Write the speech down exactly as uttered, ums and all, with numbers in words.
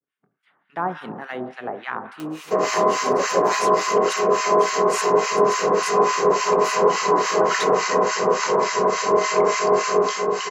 ได้เห็นอะไรหลายๆอย่างที่